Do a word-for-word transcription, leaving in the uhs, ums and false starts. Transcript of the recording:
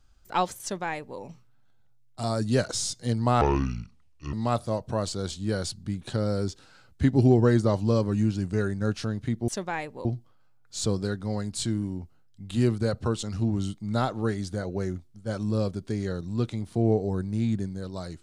of survival? Uh, yes. In my, in my thought process, yes, because people who are raised off love are usually very nurturing people. Survival. So they're going to give that person who was not raised that way that love that they are looking for or need in their life.